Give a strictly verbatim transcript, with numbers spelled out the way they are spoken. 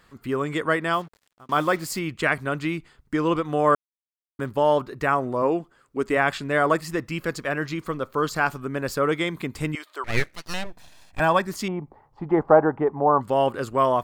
feeling it right now. Um, I'd like to see Jack Nunge be a little bit more involved down low with the action there. I'd like to see that defensive energy from the first half of the Minnesota game continue through the game. And I'd like to see C J Frederick get more involved as well